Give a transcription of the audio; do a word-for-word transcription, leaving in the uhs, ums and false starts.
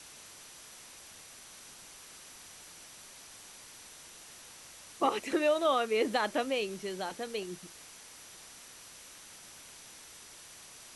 Bota meu nome, exatamente, exatamente.